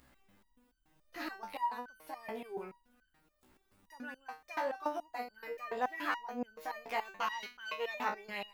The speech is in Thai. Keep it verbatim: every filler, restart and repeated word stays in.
ถ้าหากว่าแกรักกับแฟนอยู่กำลังรักกันแล้วก็แต่งงานกันแล้วถ้าหากวันหนึ่งแฟนแกตายไปแกจะทำยังไง